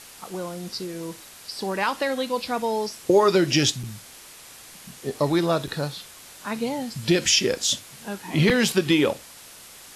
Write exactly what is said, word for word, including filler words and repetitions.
willing to sort out their legal troubles. Or they're just, are we allowed to cuss? I guess. Dipshits. Okay. Here's the deal.